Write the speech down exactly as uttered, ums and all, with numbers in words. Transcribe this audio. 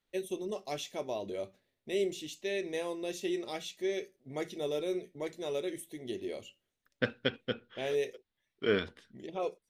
En sonunu aşka bağlıyor. Neymiş işte Neon'la şeyin aşkı makinaların makinalara üstün geliyor. Yani Evet. ya